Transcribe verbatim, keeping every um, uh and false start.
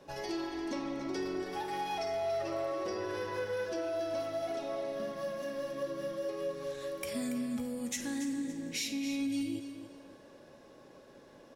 看不穿是你。